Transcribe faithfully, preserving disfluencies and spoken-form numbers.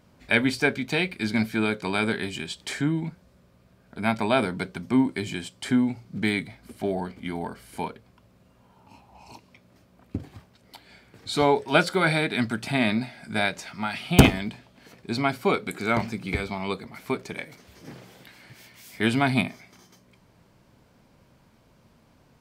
Every step you take is going to feel like the leather is just too, or not the leather, but the boot is just too big for your foot. So let's go ahead and pretend that my hand is my foot, because I don't think you guys want to look at my foot today. Here's my hand.